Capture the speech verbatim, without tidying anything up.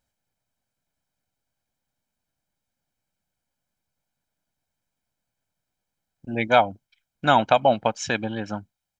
Legal. Não, tá bom, pode ser, beleza.